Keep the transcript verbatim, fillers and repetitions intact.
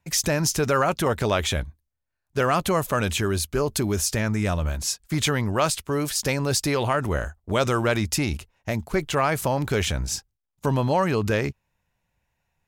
extends to their outdoor collection. Their outdoor furniture is built to withstand the elements, featuring rust-proof stainless steel hardware, weather-ready teak, and quick-dry foam cushions. For Memorial Day,